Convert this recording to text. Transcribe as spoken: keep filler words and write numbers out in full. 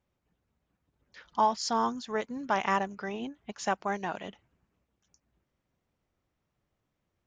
All songs written by Adam Green, except where noted.